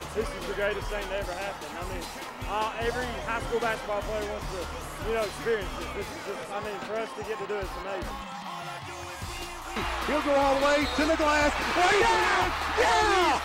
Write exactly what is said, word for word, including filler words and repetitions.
This is the greatest thing that ever happened. I mean, uh, every high school basketball player wants to, you know, experience this. This is just, I mean, for us to get to do it, it's amazing. He'll go all the way to the glass. Right yeah! Yeah!